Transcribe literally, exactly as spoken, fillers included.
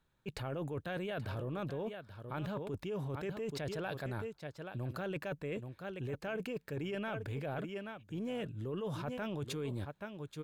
ᱴᱷᱟᱲᱚ ᱜᱚᱴᱟ ᱨᱮᱭᱟᱜ ᱫᱷᱟᱨᱚᱱᱟ ᱫᱚ ᱟᱸᱫᱷᱟ ᱯᱟᱹᱛᱭᱟᱹᱣ ᱦᱚᱛᱮᱛᱮ ᱪᱟᱪᱞᱟᱜ ᱠᱟᱱᱟ᱾ ᱱᱚᱝᱠᱟ ᱞᱮᱠᱟᱛᱮ ᱞᱮᱛᱟᱲ ᱜᱮ ᱠᱟᱹᱨᱤᱭᱟᱱᱟᱜ ᱵᱷᱮᱜᱟᱨ ᱤᱧᱮ ᱞᱚᱞᱚ ᱦᱟᱛᱟᱝ ᱚᱪᱚᱭᱤᱧᱟ᱾